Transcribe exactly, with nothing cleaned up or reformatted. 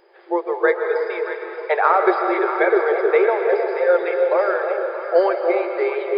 for the regular season. And obviously the veterans, they don't necessarily learn on game day